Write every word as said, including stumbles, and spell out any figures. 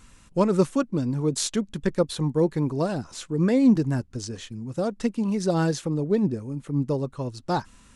One of the footmen, who had stooped to pick up some broken glass, remained in that position without taking his eyes from the window and from Dólokhov's back.